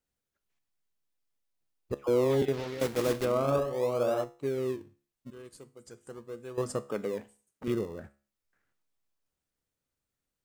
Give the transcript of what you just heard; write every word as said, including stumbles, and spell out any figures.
तो ये हो गया गलत जवाब, और आपके जो एक सौ पचहत्तर रुपये थे वो सब कट गए, जीरो हो गए।